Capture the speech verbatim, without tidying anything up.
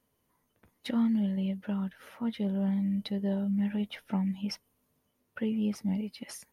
John Wiley brought four children to the marriage from his previous marriages.